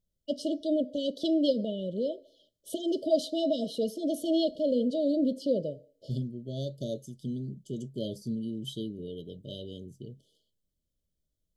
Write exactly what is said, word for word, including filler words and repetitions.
Çürük yumurta kim diye bağırıyor. Sen de koşmaya başlıyorsun. O da seni yakalayınca oyun bitiyordu. Bu bayağı katil kimin çocuk versiyonu gibi bir şey bu arada. Bayağı benziyor.